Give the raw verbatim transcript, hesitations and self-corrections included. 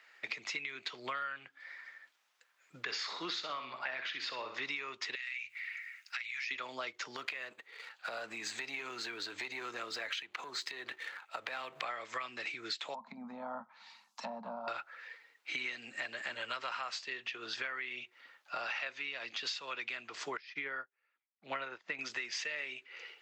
I continue to learn. B'schusam, I actually saw a video today. I usually don't like to look at uh, these videos. There was a video that was actually posted about Bar Avram that he was talking there, that uh, he and, and, and another hostage, it was very uh, heavy. I just saw it again before Shir. One of the things they say